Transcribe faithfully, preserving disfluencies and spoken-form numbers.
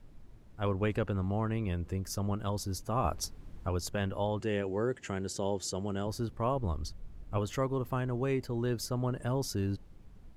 I would wake up in the morning and think someone else's thoughts. I would spend all day at work trying to solve someone else's problems. I would struggle to find a way to live someone else's